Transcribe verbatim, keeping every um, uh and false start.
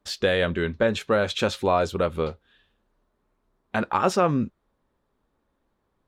Today I'm doing bench press, chest flies, whatever. And as I'm